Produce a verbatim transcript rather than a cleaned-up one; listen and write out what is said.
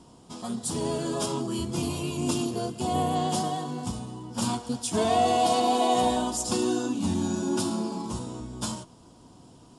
Until we meet again at the trails to you.